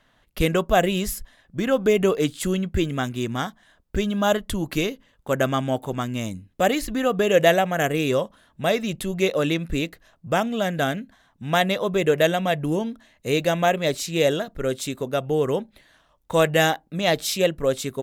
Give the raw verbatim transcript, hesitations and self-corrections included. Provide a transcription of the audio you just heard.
Kendo Paris biro bedo e chuny piny mangima, piny mar tuke koda mamoko mang'eny. Paris biro bedo dala mar ariyo ma idhi tuge Olympic bang' London mane obedo dala maduong' e higa mar mia achiel prochiko gaboro koda mia achiel prochiko